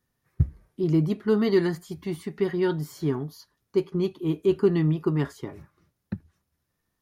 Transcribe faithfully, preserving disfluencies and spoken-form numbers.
Il est diplômé de l'Institut supérieur des sciences, techniques et économie commerciale.